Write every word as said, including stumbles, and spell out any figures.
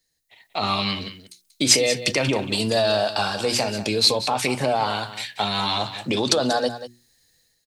嗯，一些比较有名的呃类象人，比如说巴菲特啊、啊、牛顿啊，